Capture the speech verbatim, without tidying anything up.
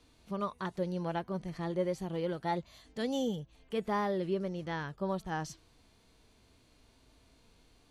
A Toñi Mora, concejal de Desarrollo Local. Toñi, ¿qué tal? Bienvenida, ¿cómo estás?